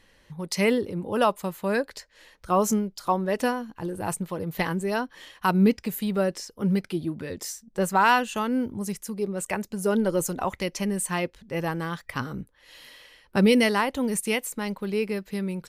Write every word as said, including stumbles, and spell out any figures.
Hotel im Urlaub verfolgt. Draußen Traumwetter, alle saßen vor dem Fernseher, haben mitgefiebert und mitgejubelt. Das war schon, muss ich zugeben, was ganz Besonderes und auch der Tennis-Hype, der danach kam. Bei mir in der Leitung ist jetzt mein Kollege Pirmin